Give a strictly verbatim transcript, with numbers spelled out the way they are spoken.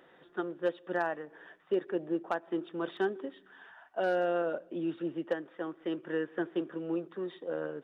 Estamos a esperar cerca de quatrocentos marchantes uh, e os visitantes são sempre, são sempre muitos. Uh,